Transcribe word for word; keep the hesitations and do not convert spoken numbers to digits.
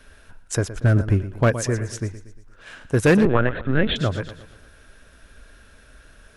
says Penelope quite seriously. There's only one explanation of it.